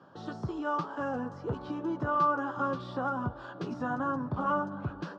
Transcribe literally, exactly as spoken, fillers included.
سیاحت یکی بیدار هر شب میزنم پر